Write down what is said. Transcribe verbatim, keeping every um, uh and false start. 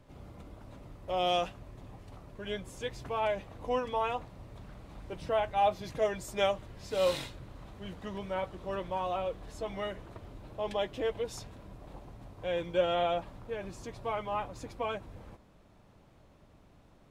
Uh, we're doing six by quarter mile. The track obviously is covered in snow, so we've Google mapped a quarter mile out somewhere on my campus. And uh, yeah, just six by mile, six by